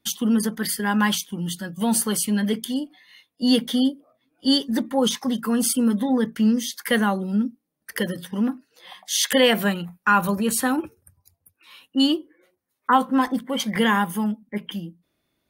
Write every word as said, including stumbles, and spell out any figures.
as turmas aparecerá mais turmas. Portanto, vão selecionando aqui e aqui e depois clicam em cima do lapinhos de cada aluno, de cada turma, escrevem a avaliação e, e depois gravam aqui.